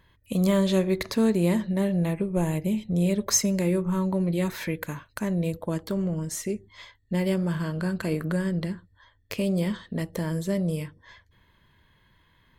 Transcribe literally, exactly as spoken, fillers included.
Enyanja Victoria nari narubaare niyo erikusingayo obuhango omuri Africa kandi neekwata omu nsi nari amahanga nka Uganda, Kenya na Tanzania.